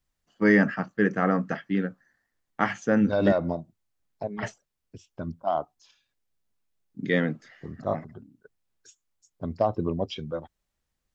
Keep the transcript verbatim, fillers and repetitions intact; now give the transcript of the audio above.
حرفيا حفلت عليهم تحفيلة أحسن لا من لا ما أنا أحسن. استمتعت جامد. استمتعت بال... استمتعت بالماتش امبارح.